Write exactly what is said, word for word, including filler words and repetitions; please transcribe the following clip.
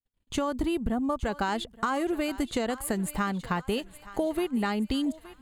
ચૌધરી બ્રહ્મપ્રકાશ આયુર્વેદ ચરક સંસ્થાન ખાતે Covid nineteen